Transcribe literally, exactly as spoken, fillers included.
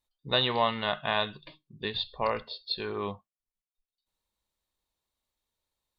Then you want to add this part to